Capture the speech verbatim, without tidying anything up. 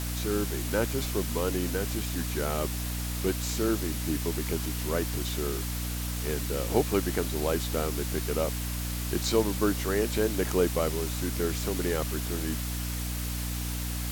serving, not just for money, not just your job, but serving people because it's right to serve. And uh, hopefully it becomes a lifestyle and they pick it up. It's Silver Birch Ranch and Nicolet Bible Institute. There are so many opportunities